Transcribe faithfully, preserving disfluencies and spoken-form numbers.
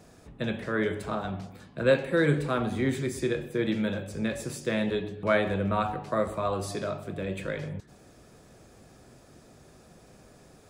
in a period of time. Now that period of time is usually set at thirty minutes, and that's the standard way that a market profile is set up for day trading.